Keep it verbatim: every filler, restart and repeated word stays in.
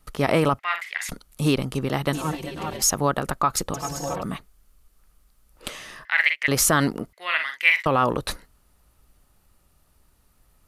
tutkija Eila Patjas Hiidenkivi-lehden artikkelissa vuodelta kaksituhattakolme. Artikkelissa on kuoleman kehtolaulut.